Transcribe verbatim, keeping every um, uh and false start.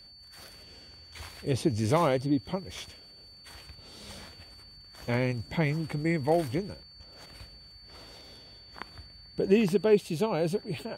It's a desire to be punished. And pain can be involved in that. But these are base desires that we have.